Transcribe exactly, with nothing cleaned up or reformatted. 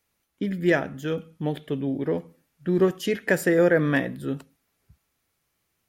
Il viaggio, molto duro, durò circa sei ore e mezzo.